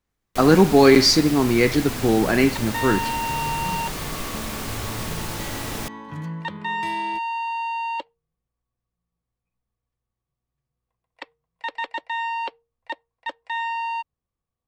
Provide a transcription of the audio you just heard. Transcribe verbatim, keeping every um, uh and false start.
A little boy is sitting on the edge of the pool and eating a fruit.